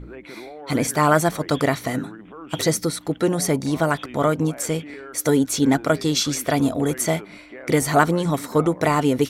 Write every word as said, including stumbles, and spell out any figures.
Henny stála za fotografem a přes tu skupinu se dívala k porodnici, stojící na protější straně ulice, kde z hlavního vchodu právě vycházela